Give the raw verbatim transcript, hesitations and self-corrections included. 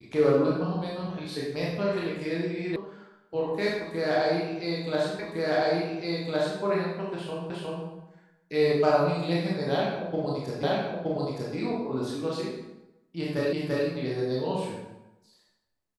y que evalúes más o menos el segmento al que le quieres dirigir. ¿Por qué? Porque hay eh, clases, porque hay eh, clases, por ejemplo, que son, que son eh, para un inglés general o comunicativo, o comunicativo, por decirlo así, y está el, y está el inglés de negocio.